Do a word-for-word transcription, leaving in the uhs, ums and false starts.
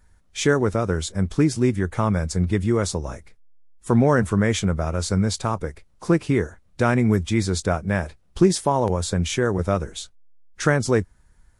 Share with others and please leave your comments and give us a like. For more information about us and this topic, click here, dining with jesus dot net. Please follow us and share with others. Translate